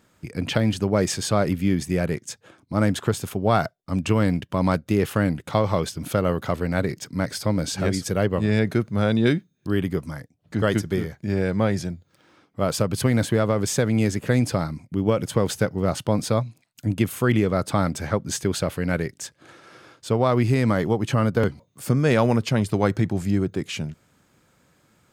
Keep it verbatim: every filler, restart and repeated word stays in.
and change the way society views the addict. My name's Christopher White. I'm joined by my dear friend, co-host and fellow recovering addict, Max Thomas. How yes. are you today, brother? Yeah, good, man. You? Really good, mate. Good, Great good, to be good. here. Yeah, amazing. Right, so between us, we have over seven years of clean time. We work the twelve step with our sponsor and give freely of our time to help the still suffering addict. So why are we here, mate? What are we trying to do? For me, I want to change the way people view addiction.